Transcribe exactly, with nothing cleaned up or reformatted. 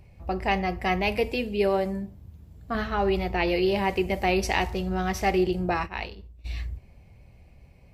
Pagka nagka-negative yun, makahawi na tayo, ihahatid na tayo sa ating mga sariling bahay.